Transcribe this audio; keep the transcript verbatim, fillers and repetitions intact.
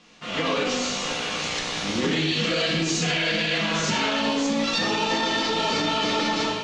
We can say ourselves.